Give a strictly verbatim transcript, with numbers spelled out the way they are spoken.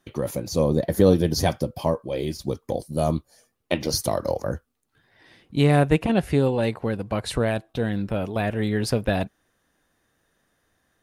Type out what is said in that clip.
Griffin. So I feel like they just have to part ways with both of them and just start over. Yeah, they kind of feel like where the Bucks were at during the latter years of that